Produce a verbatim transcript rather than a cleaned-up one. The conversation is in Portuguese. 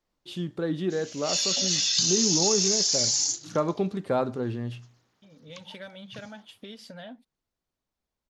pra ir direto lá, só que meio longe, né, cara? Ficava complicado pra gente. E antigamente era mais difícil, né?